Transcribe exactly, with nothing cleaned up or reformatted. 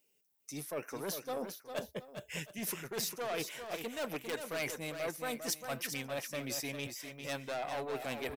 DeFranco. DeFranco. I, I can never get Frank's name. Frank, just punch me the next time you see me, and uh, I'll work on getting